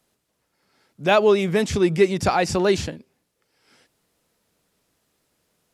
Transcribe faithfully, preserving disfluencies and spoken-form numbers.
That will eventually get you to isolation.